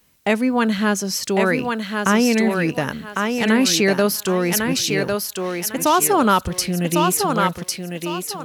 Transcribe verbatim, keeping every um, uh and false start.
Everyone has a story. Everyone has a I interview story. them, I interview and I share them. those stories. And I share you. those stories. It's also an opportunity. It's also an opportunity to